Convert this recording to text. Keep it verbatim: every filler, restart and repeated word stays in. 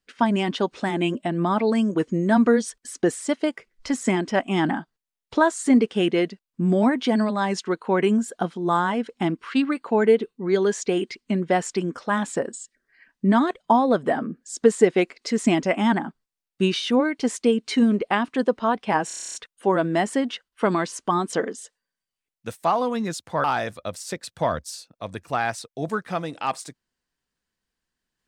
financial planning and modeling with numbers specific to Santa Ana, plus syndicated more generalized recordings of live and pre-recorded real estate investing classes, not all of them specific to Santa Ana. Be sure to stay tuned after the podcast for a message from our sponsors. The following is part five of six parts of the class Overcoming Obstacles